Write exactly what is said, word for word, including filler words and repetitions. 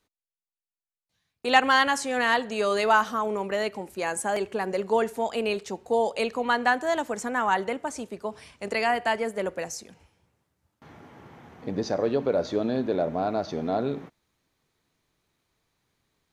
Y la Armada Nacional dio de baja a un hombre de confianza del Clan del Golfo en el Chocó. El comandante de la Fuerza Naval del Pacífico entrega detalles de la operación. En desarrollo de operaciones de la Armada Nacional,